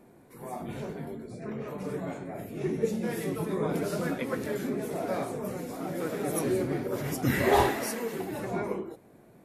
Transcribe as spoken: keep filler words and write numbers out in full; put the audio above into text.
Давай